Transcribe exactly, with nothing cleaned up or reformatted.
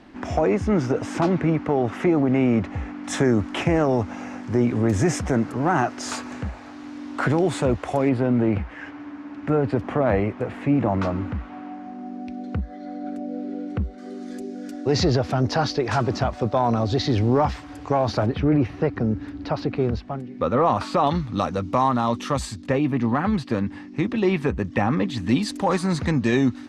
Poisons that some people feel we need to kill the resistant rats could also poison the birds of prey that feed on them. This is a fantastic habitat for barn owls. This is rough grassland. It's really thick and tussocky and spongy. But there are some, like the Barn Owl Trust's David Ramsden, who believe that the damage these poisons can do